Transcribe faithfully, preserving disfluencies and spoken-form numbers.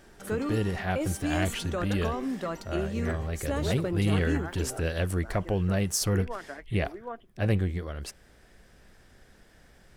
forbid it happens to actually be a, uh, you know, like a nightly or just a every couple nights sort of. Yeah, I think we get what I'm saying.